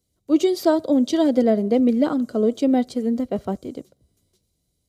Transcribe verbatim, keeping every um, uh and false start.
Bugün saat on iki radələrində Milli Onkologiya Mərkəzində vəfat edib.